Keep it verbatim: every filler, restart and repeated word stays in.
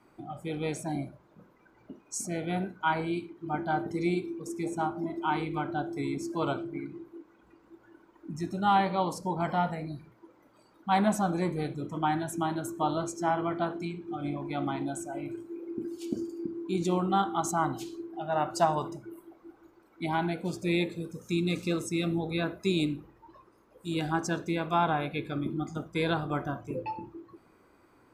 और फिर वैसा ही सेवन आई बटा थ्री, उसके साथ में आई बटा थ्री इसको रख दिए। जितना आएगा उसको घटा देंगे, माइनस अंदर भेज दो तो माइनस माइनस प्लस चार बटा तीन और ये हो गया माइनस आई। ये जोड़ना आसान है अगर आप चाहो तो। यहाँ ने कुछ तो एक है तो तीन एक कैल्शियम हो गया तीन, यहाँ चरतिया बारह एक एक कमी मतलब तेरह बटा तीन।